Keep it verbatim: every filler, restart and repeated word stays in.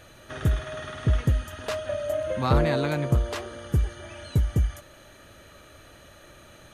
വാഹനം അല്ല കന്നിപ്പ